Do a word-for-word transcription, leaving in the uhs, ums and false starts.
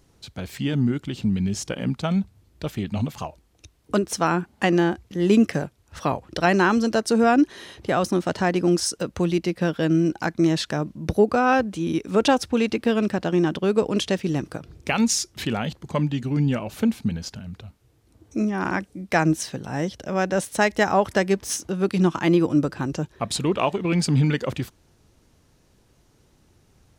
Bei vier möglichen Ministerämtern, da fehlt noch eine Frau. Und zwar eine linke Frau. Drei Namen sind da zu hören. Die Außen- und Verteidigungspolitikerin Agnieszka Brugger, die Wirtschaftspolitikerin Katharina Dröge und Steffi Lemke. Ganz vielleicht bekommen die Grünen ja auch fünf Ministerämter. Ja, ganz vielleicht. Aber das zeigt ja auch, da gibt es wirklich noch einige Unbekannte. Absolut, auch übrigens im Hinblick auf die